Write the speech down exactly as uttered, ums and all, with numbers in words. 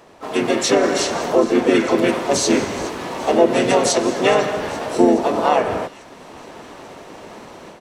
In the church, every day commit a sin. Alam niyo ang sagot niya? Who am I?